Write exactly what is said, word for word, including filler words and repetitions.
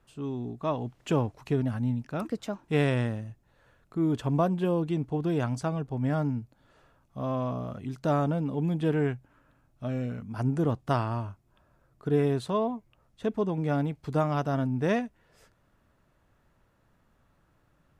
수가 없죠. 국회의원이 아니니까. 그렇죠. 예. 그 전반적인 보도의 양상을 보면 어 일단은 없는 죄를 만들었다. 그래서 체포동의안이 부당하다는데